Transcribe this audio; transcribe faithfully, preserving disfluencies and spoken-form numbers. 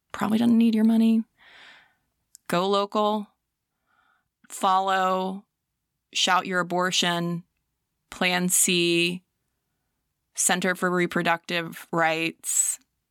probably doesn't need your money. Go local. Follow. Shout Your Abortion. Plan C. Center for Reproductive Rights.